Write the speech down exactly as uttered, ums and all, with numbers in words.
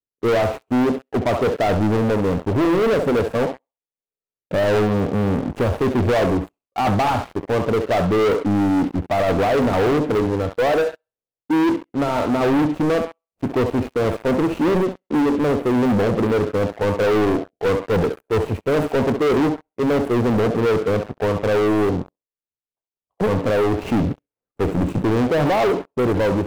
eu acho que o Paquetá vive um momento ruim na seleção. É um, um, tinha feito jogos abaixo contra Equador e, e Paraguai na outra eliminatória. E na, na última ficou suspenso contra o Chile e não fez um bom primeiro tempo contra o... Contra, ficou suspenso contra o Peru e não fez um bom primeiro tempo contra o, contra o Chile. Foi substituído no intervalo, Dorival disse